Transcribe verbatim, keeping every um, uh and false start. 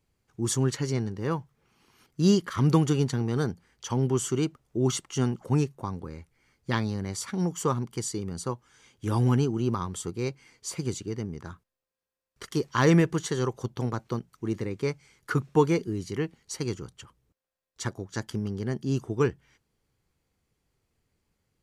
우승을 차지했는데요. 이 감동적인 장면은 정부 수립 오십 주년 공익 광고에 양희은의 상록수와 함께 쓰이면서 영원히 우리 마음속에 새겨지게 됩니다. 특히 아이엠에프 체제로 고통받던 우리들에게 극복의 의지를 새겨주었죠. 작곡자 김민기는 이 곡을